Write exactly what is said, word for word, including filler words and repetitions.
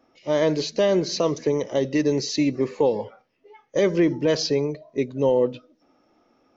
I understand something I didn't see before: every blessing ignored